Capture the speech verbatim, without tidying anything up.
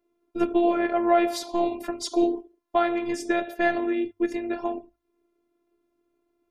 The boy arrives home from school, finding his dead family within the home.